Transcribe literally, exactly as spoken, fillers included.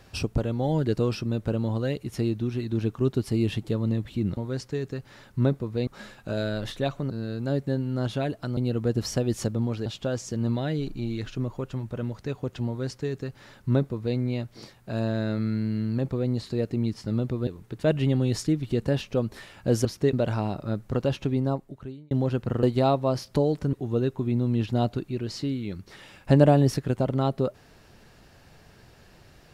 Що перемога, для того, щоб ми перемогли, і це є дуже і дуже круто, це є життєво необхідно. Вистояти ми повинні е, шляху, навіть не на жаль, а повинні робити все від себе можливе. Щастя немає, і якщо ми хочемо перемогти, хочемо вистояти, ми повинні, е, ми повинні стояти міцно. Ми повинні... Підтвердження моїх слів є те, що з Стемберга про те, що війна в Україні може переява Столтен у велику війну між НАТО і Росією. Генеральний секретар НАТО